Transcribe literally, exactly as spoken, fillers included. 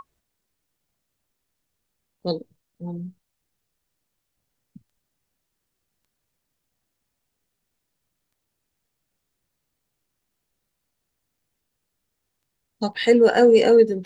حلو. مم. طب حلو قوي قوي ده.